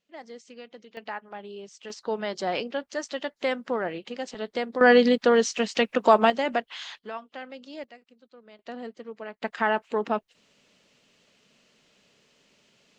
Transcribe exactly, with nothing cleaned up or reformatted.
না যে সিগারেটে দুইটা টান মারি স্ট্রেস কমে যায়, এটা জাস্ট এটা টেম্পোরারি, ঠিক আছে? এটা টেম্পোরারিলি তোর স্ট্রেসটা একটু কমায় দেয়, বাট লং টার্মে গিয়ে এটা কিন্তু তোর মেন্টাল হেলথের উপর একটা খারাপ প্রভাব